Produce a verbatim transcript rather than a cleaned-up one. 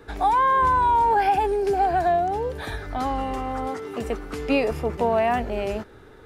Oh, hello. Oh, he's a beautiful boy, aren't you?